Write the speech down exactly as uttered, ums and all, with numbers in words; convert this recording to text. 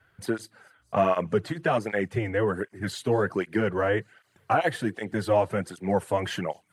Um, but two thousand eighteen, they were historically good, right? I actually think this offense is more functional.